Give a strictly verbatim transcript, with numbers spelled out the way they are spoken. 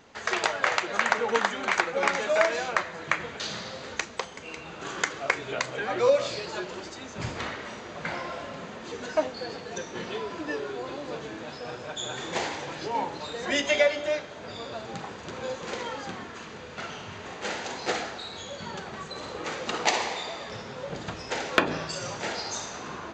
À gauche. huit égalité.